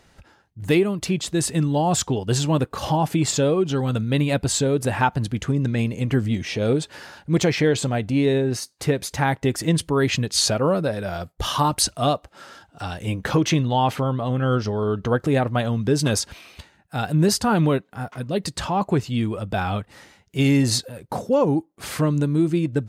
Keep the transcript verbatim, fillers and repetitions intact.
They don't teach this in law school. This is one of the coffee-sodes, or one of the many episodes that happens between the main interview shows, in which I share some ideas, tips, tactics, inspiration, et cetera that uh, pops up uh, in coaching law firm owners or directly out of my own business. Uh, and this time, what I'd like to talk with you about is a quote from the movie The